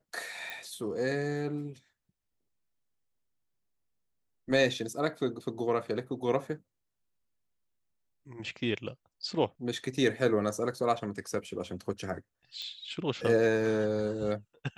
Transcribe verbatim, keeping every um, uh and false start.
سؤال. ماشي، نسألك في في الجغرافيا، ليك في الجغرافيا؟ مش كتير، لا بس روح. مش كتير، حلو. انا اسألك سؤال عشان ما تكسبش بقى، عشان ما تاخدش حاجة. شروش. آه...